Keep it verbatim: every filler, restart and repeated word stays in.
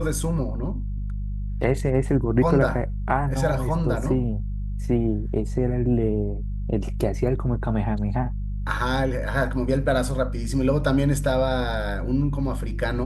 de sumo, ¿no? Ese es el gordito de la Honda. calle. Ah, Ese era no, esto Honda, ¿no? sí. Sí, ese era el de, el que hacía el como el Kamehameha. Ajá, el- ajá, que movía el brazo rapidísimo. Y luego también estaba un como africano